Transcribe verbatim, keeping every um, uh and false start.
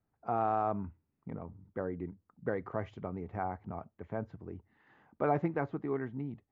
Um, you know, Barrie didn't. Barrie crushed it on the attack, not defensively. But I think that's what the Oilers need.